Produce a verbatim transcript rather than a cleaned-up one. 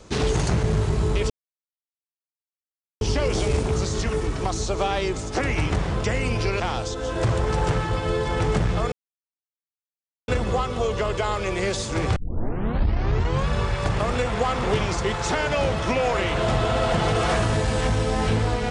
If chosen, the student must survive three dangerous tasks. Only one will go down in history. Only one wins eternal glory.